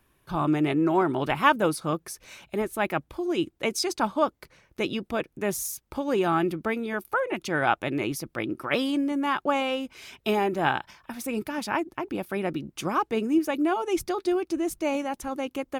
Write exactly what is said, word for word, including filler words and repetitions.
common and normal to have those hooks. And it's like a pulley. It's just a hook that you put this pulley on to bring your furniture up. And they used to bring grain in that way. And uh, I was thinking, gosh, I'd, I'd be afraid I'd be dropping. And he was like, no, they still do it to this day. That's how they get the